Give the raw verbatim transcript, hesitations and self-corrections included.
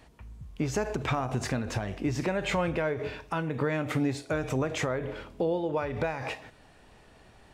Is that the path it's going to take? Is it going to try and go underground from this earth electrode all the way back